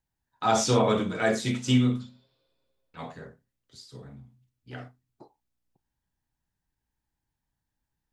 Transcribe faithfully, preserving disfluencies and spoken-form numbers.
Ach so, aber du als fiktive. Okay, bist du ein. Ja.